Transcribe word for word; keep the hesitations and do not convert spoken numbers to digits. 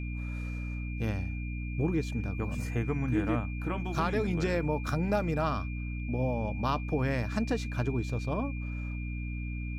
예, 모르겠습니다. 그거는. 역시 세금 문제라. 그, 그런 부분 가령 이제 거예요. 뭐 강남이나 뭐 마포에 한 채씩 가지고 있어서